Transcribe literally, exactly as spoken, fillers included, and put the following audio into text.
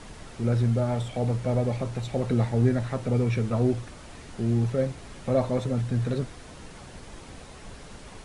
ولازم بقى اصحابك بقى بدأوا، حتى اصحابك اللي حوالينك حتى بدأوا يشجعوك وفاهم. فلا خلاص، ما انت أنت لازم